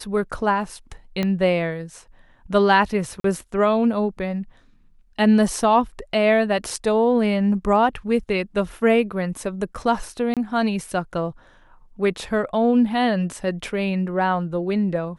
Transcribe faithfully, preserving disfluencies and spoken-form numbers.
were clasped in theirs. The lattice was thrown open, and the soft air that stole in brought with it the fragrance of the clustering honeysuckle which her own hands had trained round the window.